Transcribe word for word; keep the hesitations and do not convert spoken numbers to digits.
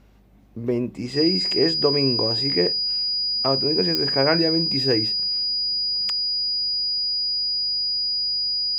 veintiséis, que es domingo, así que automáticamente se descargará el día veintiséis.